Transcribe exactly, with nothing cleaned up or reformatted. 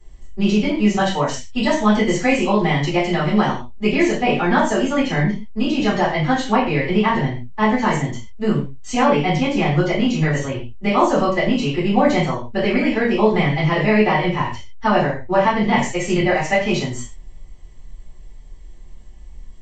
Niji didn't use much force. He just wanted this crazy old man to get to know him well. The gears of fate are not so easily turned. Niji jumped up and punched Whitebeard in the abdomen. Advertisement. Boom. Xiaoli and Tiantian looked at Niji nervously. They also hoped that Niji could be more gentle, but they really hurt the old man and had a very bad impact. However, what happened next exceeded their expectations.